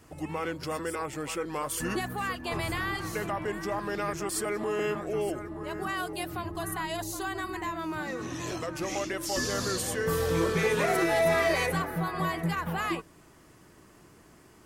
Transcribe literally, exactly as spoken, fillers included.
Beaucoup de man doit ménager seulement sur. Des fois elle gagne ménage. Des gars ben doit ménager seulement oh. Des fois elle gagne femme comme ça yo sonne madame maman yo. La jomo de fucking monsieur. Les enfants moi elle travaille.